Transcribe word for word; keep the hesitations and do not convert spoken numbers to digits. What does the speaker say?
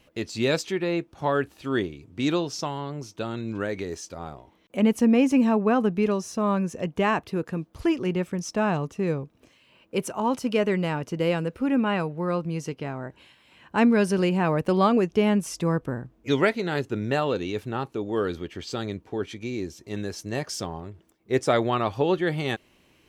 It's Yesterday Part three, Beatles songs done reggae style. And it's amazing how well the Beatles songs adapt to a completely different style, too. It's all together now today on the Putumayo World Music Hour. I'm Rosalie Howarth, along with Dan Storper. You'll recognize the melody, if not the words, which are sung in Portuguese in this next song. It's I Wanna Hold Your Hand.